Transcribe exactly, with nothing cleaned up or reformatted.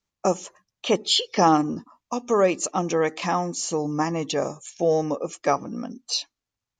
of Ketchikan operates under a council-manager form of government.